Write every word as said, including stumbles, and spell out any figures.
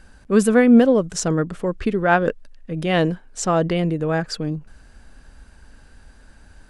It was the very middle of the summer before Peter Rabbit again saw Dandy the Waxwing.